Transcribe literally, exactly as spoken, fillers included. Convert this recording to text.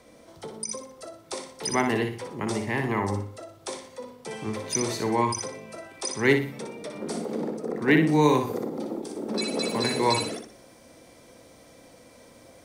Cái banh này đi, banh thì khá là ngầu. Choose a wall. Green. Green wall. Connect wall.